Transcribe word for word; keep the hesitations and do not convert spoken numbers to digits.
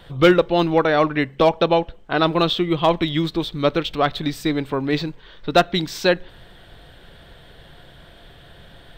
build upon what I already talked about, and I'm gonna show you how to use those methods to actually save information. So that being said,